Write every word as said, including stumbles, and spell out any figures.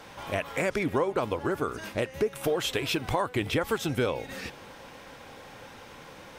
at Abbey Road on the River, at Big Four Station Park in Jeffersonville.